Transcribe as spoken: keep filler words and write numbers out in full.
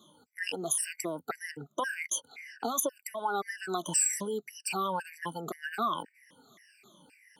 in the center of the but I also don't want to live in like a sleepy tower with nothing going on.